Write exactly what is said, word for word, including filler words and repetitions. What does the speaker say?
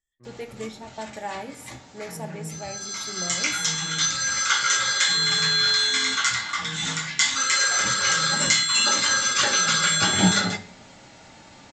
tu ter que deixar para trás, não saber se vai existir mais.